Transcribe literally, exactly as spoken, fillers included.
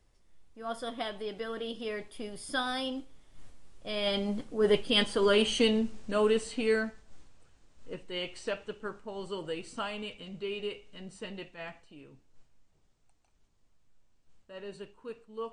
You also have the ability here to sign and with a cancellation notice here. If they accept the proposal, they sign it and date it and send it back to you. That is a quick look